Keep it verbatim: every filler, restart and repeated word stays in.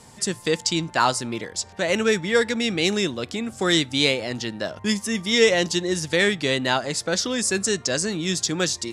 to fifteen thousand meters. But anyway, we are going to be mainly looking for a V eight engine though, because the V eight engine is very good now, especially since it doesn't use too much diesel.